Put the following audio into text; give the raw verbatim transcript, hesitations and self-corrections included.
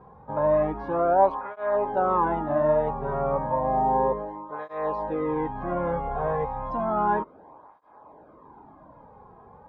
Makes us crave thine aid the more. Blessed prove a time